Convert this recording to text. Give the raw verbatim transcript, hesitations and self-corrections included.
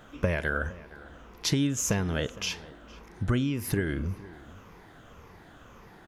better. Cheese sandwich. Breathe through.